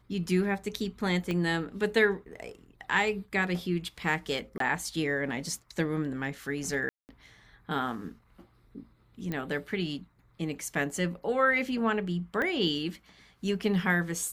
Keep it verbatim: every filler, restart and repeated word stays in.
You do have to keep planting them, but they're, I got a huge packet last year and I just threw them in my freezer. Um, you know, they're pretty inexpensive. Or if you want to be brave, you can harvest